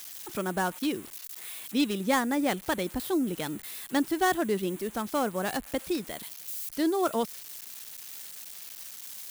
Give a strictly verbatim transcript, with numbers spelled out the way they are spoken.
från About You. Vi vill gärna hjälpa dig personligen, men tyvärr har du ringt utanför våra öppettider. Du når oss